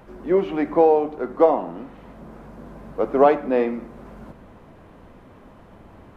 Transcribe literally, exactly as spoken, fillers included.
usually called a gong, but the right name